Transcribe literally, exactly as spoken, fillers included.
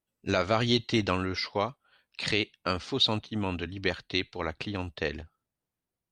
La variété dans le choix crée un faux sentiment de liberté pour la clientèle.